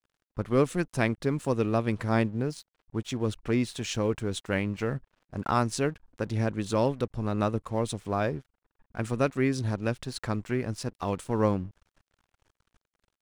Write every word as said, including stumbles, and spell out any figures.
But Wilfrid thanked him for the loving kindness which he was pleased to show to a stranger, and answered that he had resolved upon another course of life, and for that reason had left his country and set out for Rome.